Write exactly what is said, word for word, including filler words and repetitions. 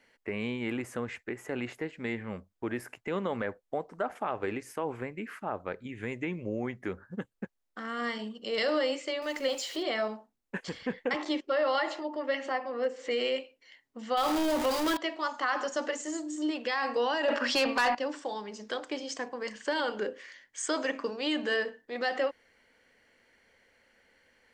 Tem, eles são especialistas mesmo. Por isso que tem o nome, é o Ponto da Fava. Eles só vendem fava e vendem muito. Ai, eu aí seria uma cliente fiel. Aqui, foi ótimo conversar com você. Vamos, vamos manter contato. Eu só preciso desligar agora porque bateu fome. De tanto que a gente está conversando sobre comida, me bateu